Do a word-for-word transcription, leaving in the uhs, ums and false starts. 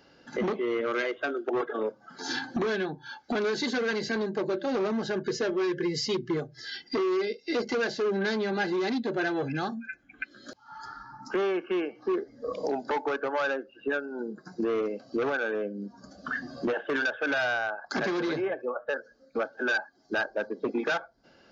este, organizando un poco todo. Bueno, cuando decís organizando un poco todo, vamos a empezar por el principio. Eh, este va a ser un año más livianito para vos, ¿no? Sí, sí, sí. Un poco he tomado la decisión de, de bueno, de, de hacer una sola categoría, categoría que va a ser, que va a ser la, la, la T C K.